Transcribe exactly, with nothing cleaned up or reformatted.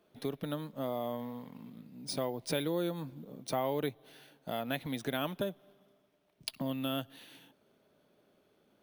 Turpinam uh, savu ceļojumu cauri uh, Nehemijas grāmatai. Un, uh,